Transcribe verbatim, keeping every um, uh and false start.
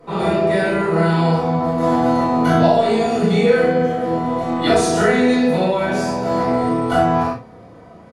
Get around, all you hear, your stringing voice.